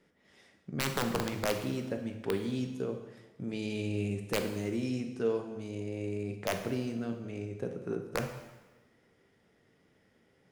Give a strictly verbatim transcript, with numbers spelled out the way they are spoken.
Me compro mis vaquitas, mis pollitos, mis terneritos, mis caprinos, mis ta, ta, ta, ta.